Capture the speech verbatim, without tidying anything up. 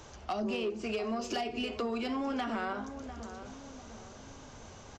Okay, sige, most likely to. Yun muna ha.